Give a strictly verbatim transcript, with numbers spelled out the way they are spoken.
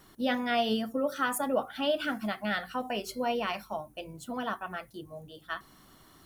ยังไงคุณลูกค้าสะดวกให้ทางพนักงานเข้าไปช่วยย้ายของเป็นช่วงเวลาประมาณกี่โมงดีคะ